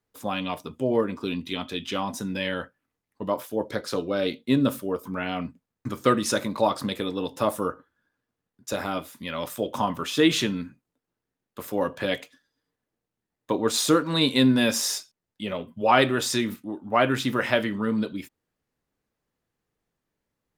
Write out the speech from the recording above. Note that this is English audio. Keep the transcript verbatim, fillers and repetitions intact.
flying off the board, including Deontay Johnson there. We're about four picks away in the fourth round. The thirty-second clocks make it a little tougher to have, you know, a full conversation before a pick. But we're certainly in this, you know, wide receiver, wide receiver heavy room that we